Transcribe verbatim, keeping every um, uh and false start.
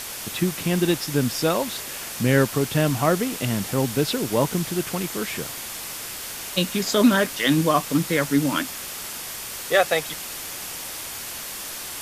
The two candidates themselves, Mayor Pro Tem Harvey and Harold Visser, welcome to the twenty-first Show. Thank you so much, and welcome to everyone. Yeah, thank you.